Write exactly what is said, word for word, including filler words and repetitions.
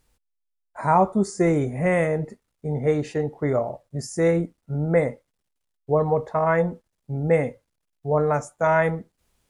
How to say hand in Haitian Creole? You say main. One more time, main. One last time,